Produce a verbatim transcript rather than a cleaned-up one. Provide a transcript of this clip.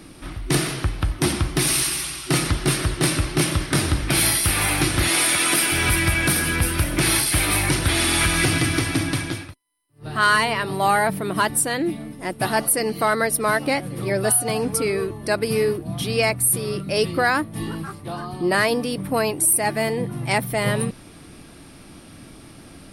Hi, I'm Laura from Hudson at the Hudson Farmers Market. You're listening to W G X C Acra, ninety point seven F M.